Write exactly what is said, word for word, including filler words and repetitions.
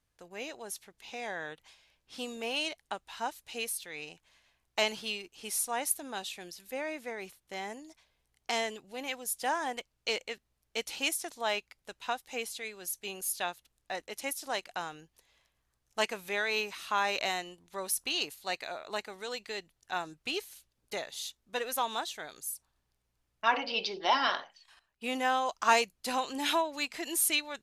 the way it was prepared, he made a puff pastry and he, he sliced the mushrooms very, very thin. And when it was done, it, it, it tasted like the puff pastry was being stuffed. Uh, it tasted like um like a very high-end roast beef, like a like a really good um, beef dish, but it was all mushrooms. How did he do that? You know, I don't know. We couldn't see where